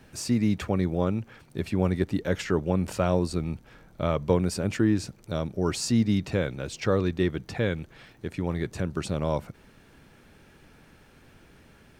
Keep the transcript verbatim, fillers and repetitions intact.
C D twenty-one if you want to get the extra one thousand uh, bonus entries, um, or C D ten, that's Charlie David ten, if you want to get ten percent off.